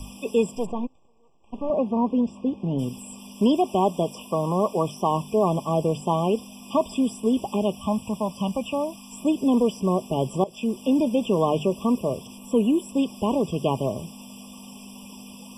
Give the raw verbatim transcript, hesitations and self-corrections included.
is designed for ever-evolving sleep needs. Need a bed that's firmer or softer on either side? Helps you sleep at a comfortable temperature? Sleep Number Smart Beds lets you individualize your comfort, so you sleep better together.